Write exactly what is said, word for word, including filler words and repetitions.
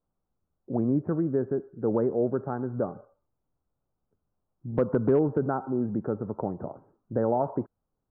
we need to revisit the way overtime is done. But the Bills did not lose because of a coin toss. They lost because